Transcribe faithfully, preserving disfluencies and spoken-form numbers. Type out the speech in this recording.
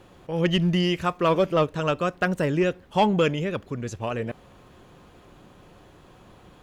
โอ้ยินดีครับเราก็เราทางเราก็ตั้งใจเลือกห้องเบอร์นี้ให้กับคุณโดยเฉพาะเลยนะ